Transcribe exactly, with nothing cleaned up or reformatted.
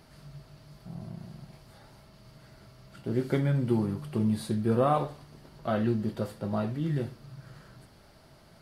Что рекомендую, кто не собирал, а любит автомобили,